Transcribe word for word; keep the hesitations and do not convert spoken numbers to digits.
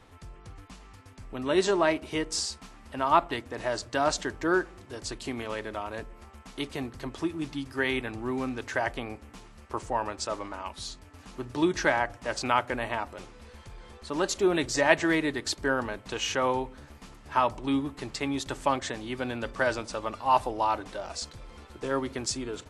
When laser light hits an optic that has dust or dirt that's accumulated on it, it can completely degrade and ruin the tracking performance of a mouse. With BlueTrack, that's not going to happen. So let's do an exaggerated experiment to show how Blue continues to function even in the presence of an awful lot of dust. There we can see there's